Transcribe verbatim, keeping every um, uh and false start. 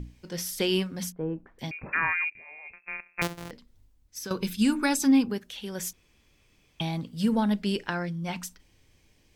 the same mistakes. And so if you resonate with Kayla and you want to be our next